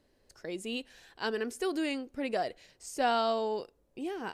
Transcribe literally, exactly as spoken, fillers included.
crazy. Um, and I'm still doing pretty good. So yeah,